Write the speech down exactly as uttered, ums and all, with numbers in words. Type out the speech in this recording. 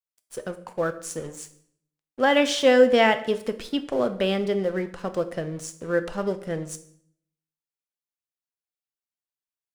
of corpses. Let us show that if the people abandon the Republicans, the Republicans